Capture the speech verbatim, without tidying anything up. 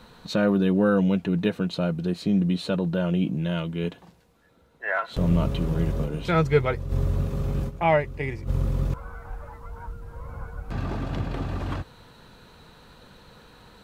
side where they were and went to a different side, but they seem to be settled down eating now good. Yeah. So I'm not too worried about it. Sounds good, buddy. All right, take it easy.